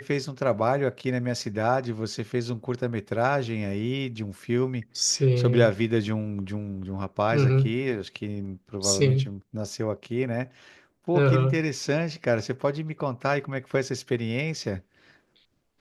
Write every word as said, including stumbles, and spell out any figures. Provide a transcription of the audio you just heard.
fez um trabalho aqui na minha cidade, você fez um curta-metragem aí de um filme sobre a Sim. vida de um, de um, de um rapaz Uhum. aqui, acho que provavelmente Sim. nasceu aqui, né? Pô, que Aham. interessante, cara. Você pode me contar aí como é que foi essa experiência?